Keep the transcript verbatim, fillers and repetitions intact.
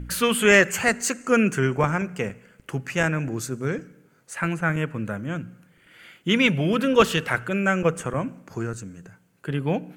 극소수의 최측근들과 함께 도피하는 모습을 상상해 본다면 이미 모든 것이 다 끝난 것처럼 보여집니다. 그리고